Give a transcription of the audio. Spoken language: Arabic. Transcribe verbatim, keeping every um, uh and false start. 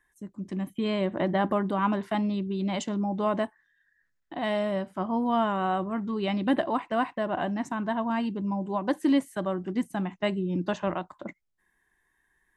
بس كنت ناسياه، ده برضو عمل فني بيناقش الموضوع ده. آه، فهو برضو يعني بدأ واحدة واحدة بقى الناس عندها وعي بالموضوع، بس لسه برضو لسه محتاج ينتشر أكتر.